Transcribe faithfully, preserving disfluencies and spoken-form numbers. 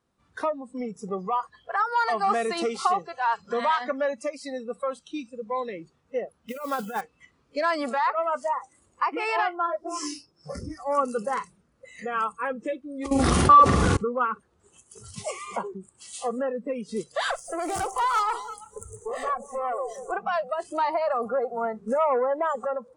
Come with me to the rock but I wanna of go meditation. See polka dots, the man. Rock of meditation is the first key to the Bone Age. Here, get on my back. Get on your back? Get on my back. I can't get, get on my back. Get on the back. Now, I'm taking you up the rock of meditation. We're gonna fall. We're not falling. What if I bust my head on Great One? No, we're not gonna